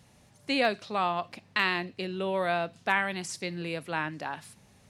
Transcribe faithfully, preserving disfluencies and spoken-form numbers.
Theo Clarke and Elora, Baroness Finlay of Llandaff.